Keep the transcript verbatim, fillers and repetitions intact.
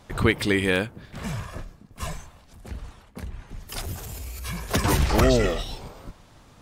quickly here. Oh.